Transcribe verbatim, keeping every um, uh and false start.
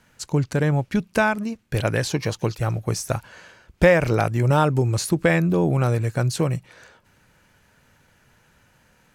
ascolteremo più tardi. Per adesso ci ascoltiamo questa perla di un album stupendo, una delle canzoni